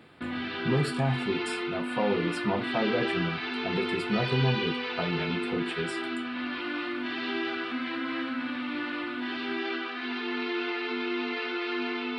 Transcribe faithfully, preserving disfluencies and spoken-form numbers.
Most athletes now follow this modified regimen, and it is recommended by many coaches.